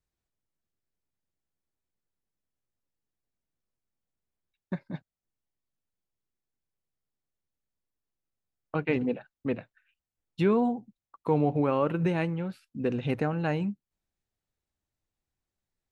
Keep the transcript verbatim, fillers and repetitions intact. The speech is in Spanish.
Ok, mira, mira. Yo, como jugador de años del G T A Online,